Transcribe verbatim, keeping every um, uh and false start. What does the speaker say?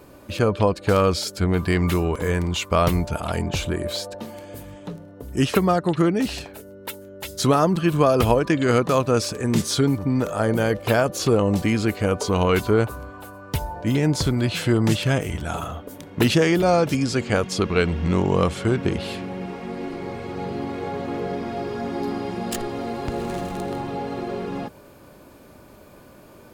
Podcast, mit dem du entspannt einschläfst. Ich bin Marco König. Zum Abendritual heute gehört auch das Entzünden einer Kerze und diese Kerze heute, die entzünde ich für Michaela. Michaela, diese Kerze brennt nur für dich.